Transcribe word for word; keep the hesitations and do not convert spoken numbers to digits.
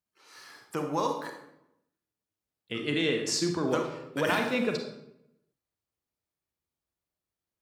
The woke? It, it is super woke. The, when I think of